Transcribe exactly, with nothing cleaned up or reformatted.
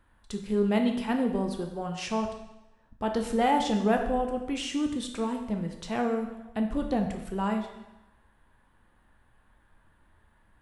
to kill many cannibals with one shot, but the Flash and Report would be sure to strike them with terror and put them to flight.